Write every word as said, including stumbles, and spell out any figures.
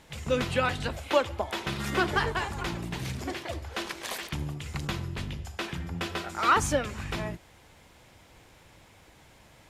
No, Josh, the football. Awesome.